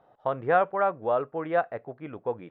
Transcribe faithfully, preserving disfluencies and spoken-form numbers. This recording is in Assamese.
সন্ধিয়াৰ পৰা গোৱালপৰীয়া একুঁকি লোকগীত